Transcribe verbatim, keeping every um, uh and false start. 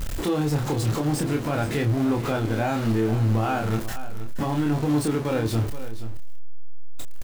todas esas cosas. ¿Cómo se prepara? ¿Qué es un local grande? ¿Un bar? Más o menos, ¿cómo se prepara eso?